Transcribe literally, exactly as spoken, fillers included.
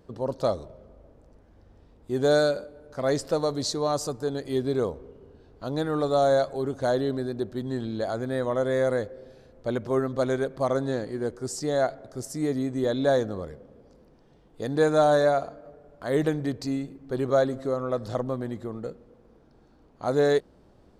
പുറത്താകും. ഇത് ക്രൈസ്തവ വിശ്വാസത്തിന് എതിരോ അങ്ങനെയുള്ളതായ ഒരു കാര്യവും ഇതിൻ്റെ പിന്നിലില്ല. അതിനെ വളരെയേറെ പലപ്പോഴും പലർ പറഞ്ഞ് ഇത് ക്രിസ്തീയ ക്രിസ്തീയ രീതിയല്ല എന്ന് പറയും. എൻ്റേതായ ഐഡൻറ്റിറ്റി പരിപാലിക്കുവാനുള്ള ധർമ്മം എനിക്കുണ്ട്. അത്